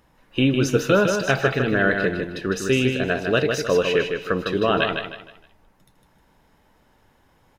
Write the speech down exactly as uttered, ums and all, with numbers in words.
He was the first African American to receive an athletic scholarship from Tulane.